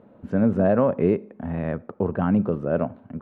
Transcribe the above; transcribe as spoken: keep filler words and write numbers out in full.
funzione zero e eh, organico zero.